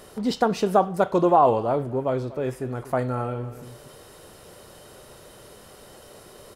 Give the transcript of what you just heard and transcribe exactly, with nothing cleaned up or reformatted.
gdzieś tam się zakodowało, tak, w głowach, że to jest jednak fajna...